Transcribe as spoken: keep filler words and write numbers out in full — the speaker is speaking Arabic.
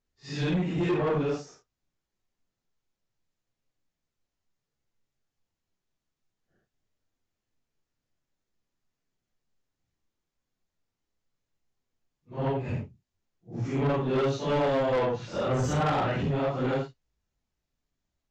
سيزونين كتير برضه يا اسطى. ممكن. وفي برضه يا اسطى بس انا الصراحة عايشين فيها اكتر ناس